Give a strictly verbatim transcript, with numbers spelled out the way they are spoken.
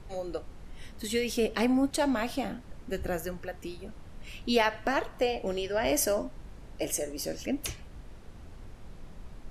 mundo. Entonces yo dije, hay mucha magia detrás de un platillo. Y aparte, unido a eso, el servicio al cliente.